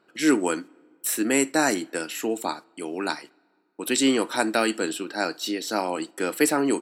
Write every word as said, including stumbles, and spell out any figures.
日文慈妹代的说法由来。我最近有看到一本书，它有介绍一个非常有